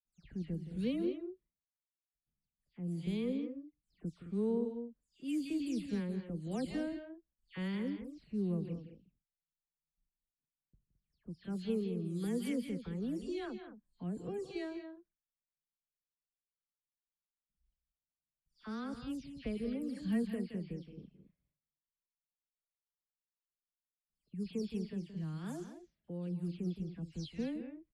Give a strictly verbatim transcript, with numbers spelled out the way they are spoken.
to the brim, and then the crow easily drank the water and flew away. तो कब्बे ने मजे से पानी पिया और उड़ गया। आप एक्सपेरिमेंट घर कर कर देखें। You can take a glass or you can take a pitcher